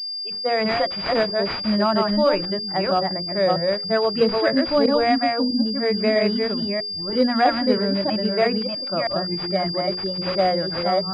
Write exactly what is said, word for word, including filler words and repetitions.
If there is such service in an auditorium as often occurs, there will be a certain point where America will be heard very clearly. Within the rest of the room, it may be very difficult to understand what is being said or said.